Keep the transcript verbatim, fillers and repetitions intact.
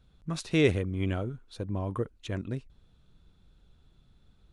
"Must hear him, you know," said Margaret, gently.